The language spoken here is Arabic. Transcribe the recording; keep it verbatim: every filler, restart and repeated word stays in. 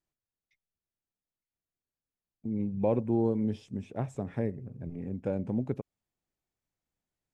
برضو مش مش احسن حاجة. يعني انت انت ممكن